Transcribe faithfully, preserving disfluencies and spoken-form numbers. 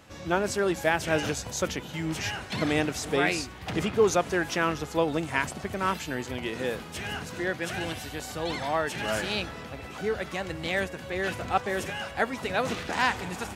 not necessarily fast, but has just such a huge command of space. Right. If he goes up there to challenge the float, Ling has to pick an option or he's going to get hit. Sphere of Influence is just so large. Right. You're seeing, like, here again, the nairs, the fairs, the up airs, everything. That was a back, and it's just